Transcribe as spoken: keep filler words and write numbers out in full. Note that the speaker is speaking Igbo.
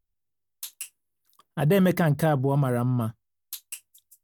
Ada Emeka nke abụọ mara mma.